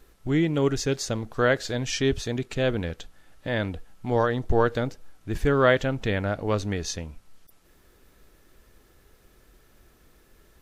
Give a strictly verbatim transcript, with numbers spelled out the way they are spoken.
We noticed some cracks and chips in the cabinet, and, more important, the ferrite antenna was missing.